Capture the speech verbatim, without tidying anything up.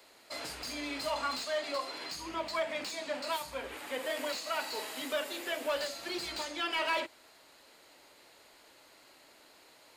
Mi Rohan Ferio, tú no puedes entiendes rapper, que tengo el frasco, invertiste en Wall Street y mañana hay